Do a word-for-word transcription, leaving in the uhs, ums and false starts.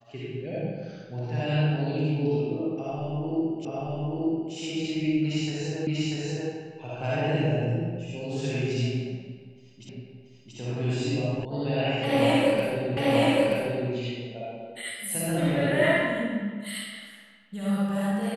gerekiyor. Muhtemelen onunki bozuktu ama bu ama bu Çin için bir dış sese dış sese hakaret ederdi. Şimdi onu söyleyecektim. İşte, işte onu göstereyim ama onu merak ediyorum. Hakikaten öyle hakikaten öyle bir şey mi? Sen ne Şimdi yapardın? görev miyim? Ya ben de